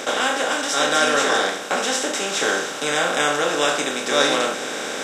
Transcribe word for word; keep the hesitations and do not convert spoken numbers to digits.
I'm, I'm just a uh, teacher. I'm just a teacher, you know, and I'm really lucky to be doing well, what I'm